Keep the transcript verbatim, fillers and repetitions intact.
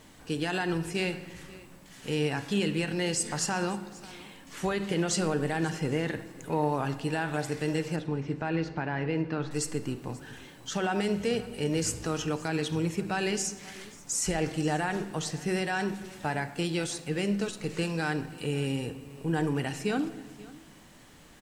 que ya la anuncié eh, aquí el viernes pasado, fue que no se volverán a ceder o alquilar las dependencias municipales para eventos de este tipo. Solamente en estos locales municipales se alquilarán o se cederán para aquellos eventos que tengan eh, una numeración